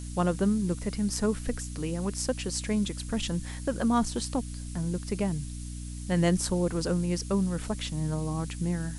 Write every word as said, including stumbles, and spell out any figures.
One of them looked at him so fixedly and with such a strange expression that the master stopped and looked again, and then saw it was only his own reflection in a large mirror.